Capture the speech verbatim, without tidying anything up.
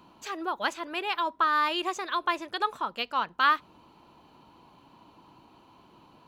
ฉันบอกว่าฉันไม่ได้เอาไปถ้าฉันเอาไปฉันก็ต้องขอแกก่อนเปล่า